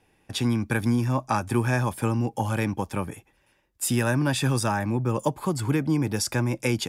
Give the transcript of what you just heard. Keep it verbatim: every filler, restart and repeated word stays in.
natáčením prvního a druhého filmu o Harrym Potterovi. Cílem našeho zájmu byl obchod s hudebními deskami H